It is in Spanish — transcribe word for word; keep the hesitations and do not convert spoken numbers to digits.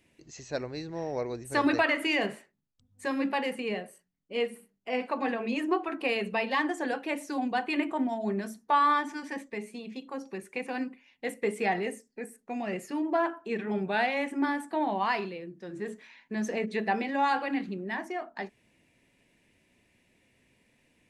¿Si es a lo mismo o algo Son muy diferente? parecidas, son muy parecidas. Es eh, como lo mismo porque es bailando, solo que Zumba tiene como unos pasos específicos, pues que son especiales, pues como de Zumba y Rumba es más como baile. Entonces, no sé, yo también lo hago en el gimnasio.